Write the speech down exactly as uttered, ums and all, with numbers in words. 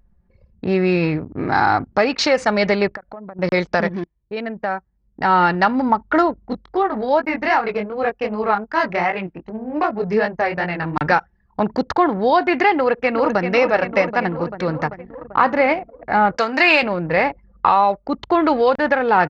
ಈ ಪರೀಕ್ಷೆಯ ಸಮಯದಲ್ಲಿ ಕರ್ಕೊಂಡ್ ಬಂದು ಹೇಳ್ತಾರೆ ಏನಂತ, ಆ ನಮ್ಮ ಮಕ್ಕಳು ಕುತ್ಕೊಂಡು ಓದಿದ್ರೆ ಅವರಿಗೆ ನೂರಕ್ಕೆ ನೂರು ಅಂಕ ಗ್ಯಾರಂಟಿ. ತುಂಬಾ ಬುದ್ಧಿವಂತ ಇದ್ದಾನೆ ನಮ್ಮ ಮಗ, ಅವ್ನ್ ಕುತ್ಕೊಂಡು ಓದಿದ್ರೆ ನೂರಕ್ಕೆ ನೂರು ಬಂದೇ ಬರುತ್ತೆ ಅಂತ ನಂಗೆ ಗೊತ್ತು ಅಂತ. ಆದ್ರೆ ತೊಂದ್ರೆ ಏನು ಅಂದ್ರೆ ಆ ಕುತ್ಕೊಂಡು ಓದೋದ್ರಲ್ಲ